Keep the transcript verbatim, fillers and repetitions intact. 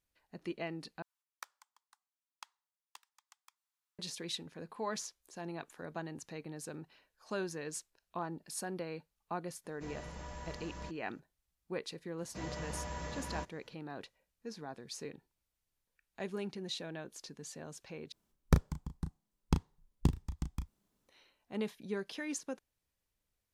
at the end of registration for the course, signing up for Abundance Paganism, closes on Sunday, August thirtieth at eight p.m., which, if you're listening to this just after it came out, is rather soon. I've linked in the show notes to the sales page. And if you're curious about